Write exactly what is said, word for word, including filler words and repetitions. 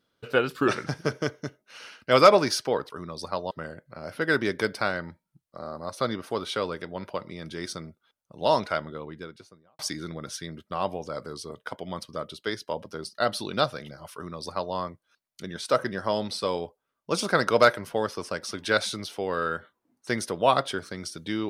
That is proven. Now, is that all these sports, or who knows how long? Uh, I figured it'd be a good time. Um, I was telling you before the show, like at one point, me and Jason, a long time ago, we did it just in the off season when it seemed novel that there's a couple months without just baseball, but there's absolutely nothing now for who knows how long, and you're stuck in your home. So let's just kind of go back and forth with like suggestions for things to watch or things to do